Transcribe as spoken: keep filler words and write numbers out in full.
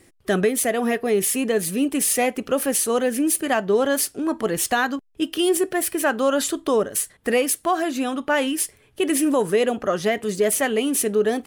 Também serão reconhecidas vinte e sete professoras inspiradoras, uma por estado, e quinze pesquisadoras tutoras, três por região do país, que desenvolveram projetos de excelência durante